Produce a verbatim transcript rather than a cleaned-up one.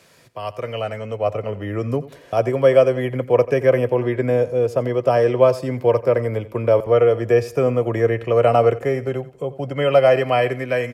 പാത്രങ്ങൾ അനങ്ങുന്നു, പാത്രങ്ങൾ വീഴുന്നു. അധികം വൈകാതെ വീടിന് പുറത്തേക്ക് ഇറങ്ങിയപ്പോൾ വീടിന് സമീപത്ത് അയൽവാസിയും പുറത്തിറങ്ങി നിൽപ്പുണ്ട്. അവർ വിദേശത്ത് നിന്ന് കുടിയേറിയിട്ടുള്ളവരാണ്. അവർക്ക് ഇതൊരു പുതുമയുള്ള കാര്യമായിരുന്നില്ല.